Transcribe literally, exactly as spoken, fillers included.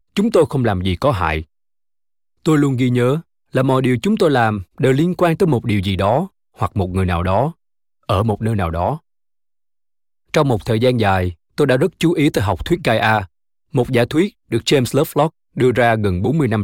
chúng tôi không làm gì có hại. Tôi luôn ghi nhớ là mọi điều chúng tôi làm đều liên quan tới một điều gì đó hoặc một người nào đó, ở một nơi nào đó. Trong một thời gian dài, tôi đã rất chú ý tới học thuyết Gaia, một giả thuyết được James Lovelock đưa ra gần bốn mươi năm